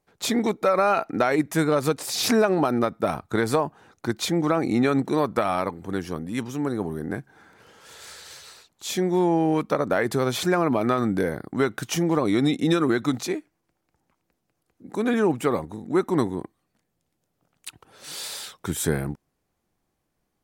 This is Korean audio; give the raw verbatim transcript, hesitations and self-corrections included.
친구 따라 나이트 가서 신랑 만났다. 그래서 그 친구랑 인연 끊었다라고 보내주셨는데 이게 무슨 말인가 모르겠네. 친구 따라 나이트 가서 신랑을 만나는데 왜 그 친구랑 인연, 인연을 왜 끊지? 끊을 일 없잖아. 왜 끊어? 그. 글쎄.